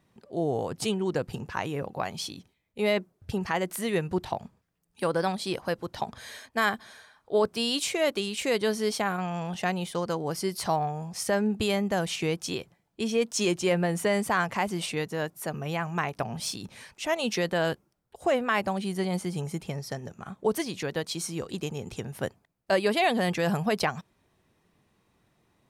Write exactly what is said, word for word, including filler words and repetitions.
我进入的品牌也有关系，因为品牌的资源不同，有的东西也会不同。那我的确的确就是像轩妮说的，我是从身边的学姐一些姐姐们身上开始学着怎么样卖东西。轩妮觉得会卖东西这件事情是天生的吗？我自己觉得其实有一点点天分。呃，有些人可能觉得很会讲，